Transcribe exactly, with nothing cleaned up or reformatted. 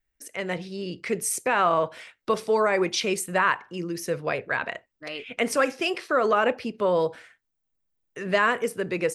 and that he could spell before I would chase that elusive white rabbit. Right. And so I think for a lot of people, that is the biggest